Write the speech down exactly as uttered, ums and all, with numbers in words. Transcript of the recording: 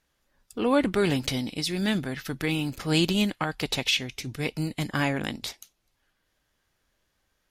Lord Burlington is remembered for bringing Palladian architecture to Britain and Ireland.